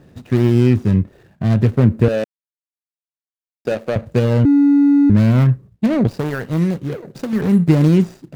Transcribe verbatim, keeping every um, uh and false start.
trees and uh, different uh, stuff up there. Man, yeah. So you're in. So you're in Denny's.